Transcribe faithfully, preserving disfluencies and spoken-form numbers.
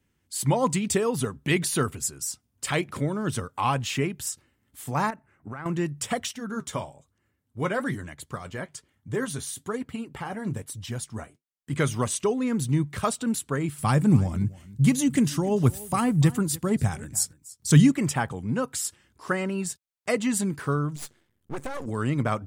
Small details are big surfaces. Tight corners are odd shapes. Flat, rounded, textured, or tall. Whatever your next project, there's a spray paint pattern that's just right. Because Rust-Oleum's new Custom Spray five in one gives you control with five different spray patterns. So you can tackle nooks, crannies, edges, and curves without worrying about